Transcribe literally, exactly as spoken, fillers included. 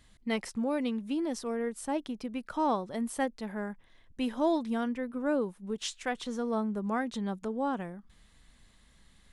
Next morning Venus ordered Psyche to be called and said to her, "Behold yonder grove which stretches along the margin of the water.